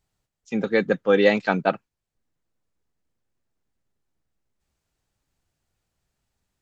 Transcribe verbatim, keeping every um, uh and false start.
Siento que te podría encantar.